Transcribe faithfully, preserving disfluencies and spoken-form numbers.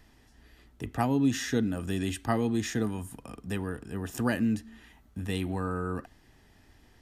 They probably shouldn't have. They they probably should have. They were they were threatened. They were